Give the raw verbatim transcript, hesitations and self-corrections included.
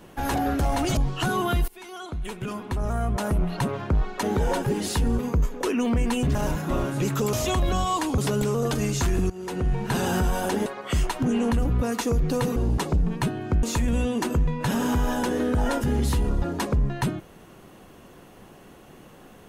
How I feel, you blow my mind. I love is you, Willuminita, because you know I love is you. Will know about your toe, you. I love is you.